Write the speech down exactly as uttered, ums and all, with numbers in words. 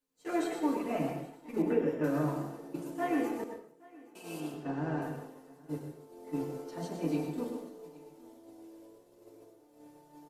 시월 십오일에 되게 오래됐어요. 스타일리스트가 그 자신의 이제 기초